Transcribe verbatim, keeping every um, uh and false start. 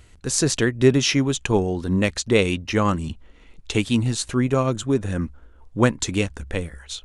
The sister did as she was told, and next day Johnny, taking his three dogs with him, went to get the pears.